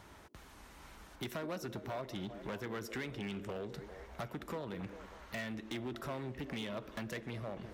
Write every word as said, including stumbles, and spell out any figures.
If I was at a party where there was drinking involved, I could call him, and he would come pick me up and take me home.